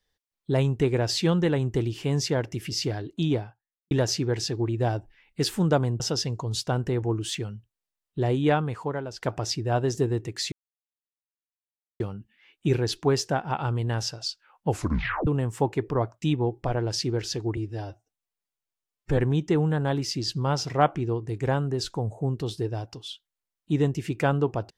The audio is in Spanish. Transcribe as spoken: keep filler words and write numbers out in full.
La integración de la inteligencia artificial, I A, y la ciberseguridad es fundamental en constante evolución. La I A mejora las capacidades de detección y respuesta a amenazas, ofreciendo un enfoque proactivo para la ciberseguridad. Permite un análisis más rápido de grandes conjuntos de datos, identificando patrones